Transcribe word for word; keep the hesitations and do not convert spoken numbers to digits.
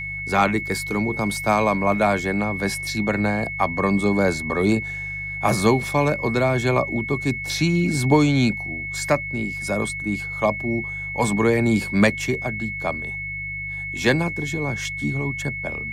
Zády ke stromu tam stála mladá žena ve stříbrné a bronzové zbroji a zoufale odrážela útoky tří zbojníků, statných zarostlých chlapů, ozbrojených meči a dýkami. Žena držela štíhlou čepel.